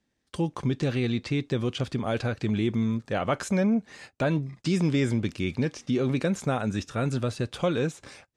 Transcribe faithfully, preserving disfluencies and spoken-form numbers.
mit der Realität der Wirtschaft, dem Alltag, dem Leben der Erwachsenen, dann diesen Wesen begegnet, die irgendwie ganz nah an sich dran sind, was ja toll ist.